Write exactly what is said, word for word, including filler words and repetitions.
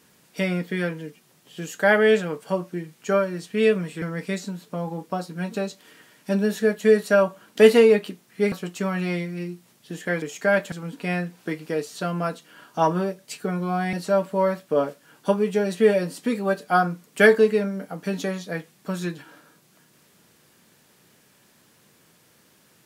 hitting three hundred subscribers. I hope you enjoyed this video. Make sure notifications, follow, plus the princess, and then subscribe to it. So basically, you keep for two hundred eighty subscribers. Subscribe to once again. Thank you guys so much. Um, keep on going and so forth. But hope you enjoyed this video. And speaking of which, um, Drake Lincoln on Pinterest, I posted